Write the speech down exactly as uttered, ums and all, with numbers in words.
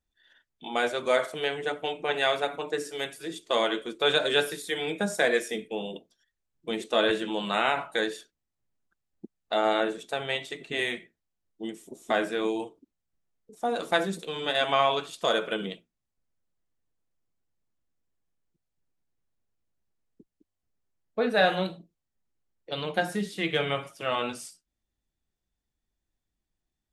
Mas eu gosto mesmo de acompanhar os acontecimentos históricos. Então, eu já, eu já assisti muita série, assim, com, com histórias de monarcas, ah, justamente que me faz eu... Faz, faz his- é uma aula de história para mim. Pois é, eu, não, eu nunca assisti Game of Thrones.